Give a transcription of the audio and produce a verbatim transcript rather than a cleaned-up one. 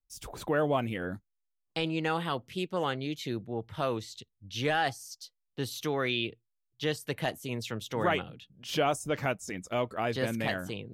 square one here. And you know how people on YouTube will post just the story, just the cutscenes from story right. mode. Just the cutscenes. Oh, I've just been there. Cutscenes.